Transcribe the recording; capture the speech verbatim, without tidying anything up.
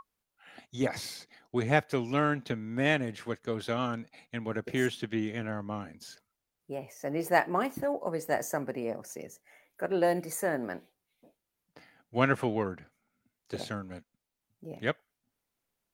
Yes, we have to learn to manage what goes on in what appears Yes. to be in our minds. Yes. And is that my thought or is that somebody else's? Got to learn discernment. Wonderful word, Yeah. discernment. Yeah. Yep.